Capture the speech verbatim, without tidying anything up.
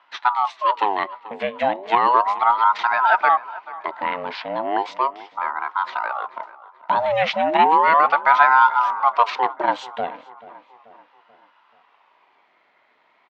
что действительно ведет диалог с другим человеком, такая машина мыслит другого человека. По нынешним временам это, пожалуй, достаточно простой.